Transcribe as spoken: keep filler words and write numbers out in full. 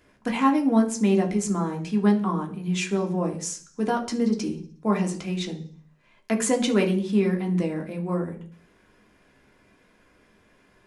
But having once made up his mind, he went on in his shrill voice, without timidity or hesitation, accentuating here and there a word.